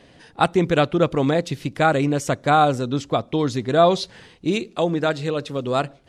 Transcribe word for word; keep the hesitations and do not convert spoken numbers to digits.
A temperatura promete ficar aí nessa casa dos quatorze graus e a umidade relativa do ar